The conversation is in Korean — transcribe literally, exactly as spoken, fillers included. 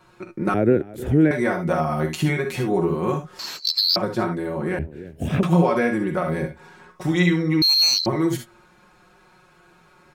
나를 설레게 한다. 키르케고르. 알았지 않네요. 예. 화가 와닿아야 됩니다. 예. 구이육육 박명수